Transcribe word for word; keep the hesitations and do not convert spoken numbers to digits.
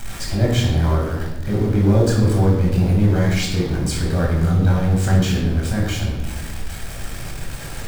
This connection, however, it would be well to avoid making any rash statements regarding undying friendship and affection.